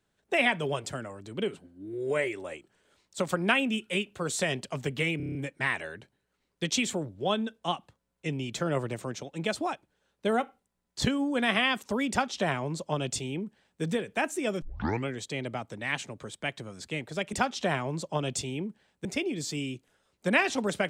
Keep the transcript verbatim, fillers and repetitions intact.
They had the one turnover, dude, but it was way late. So for ninety-eight percent of the game that mattered, the Chiefs were one up in the turnover differential. And guess what? They're up two and a half, three touchdowns on a team that did it. That's the other thing I don't understand about the national perspective of this game, because I get touchdowns on a team, continue to see the national perspective.